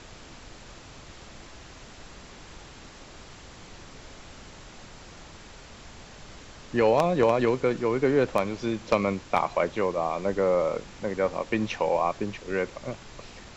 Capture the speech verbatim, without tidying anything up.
有啊有啊，有一个有一个乐团就是专门打怀旧的啊，那个那个叫啥冰球啊，冰球乐团。